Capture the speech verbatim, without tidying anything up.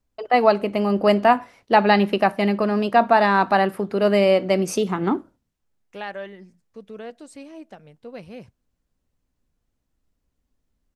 cuenta, igual que tengo en cuenta la planificación económica para, para el futuro de, de mis hijas, ¿no? Claro, el futuro de tus hijas y también tu vejez.